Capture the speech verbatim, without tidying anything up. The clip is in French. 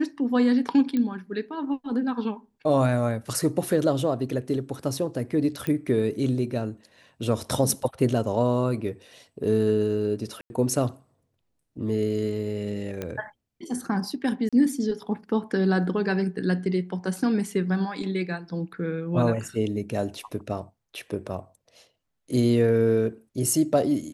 juste pour voyager tranquillement. Je voulais pas avoir de l'argent. Ouais, ouais, parce que pour faire de l'argent avec la téléportation, t'as que des trucs euh, illégaux, genre transporter de la drogue, euh, des trucs comme ça. Mais euh, Ça sera un super business si je transporte euh, la drogue avec de la téléportation, mais c'est vraiment illégal. Donc euh, ouais, voilà. ouais, c'est illégal, tu peux pas, tu peux pas. Et euh, ici, pas, i-